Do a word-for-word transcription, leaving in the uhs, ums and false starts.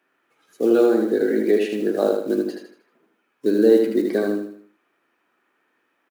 Following the irrigation development, the lake began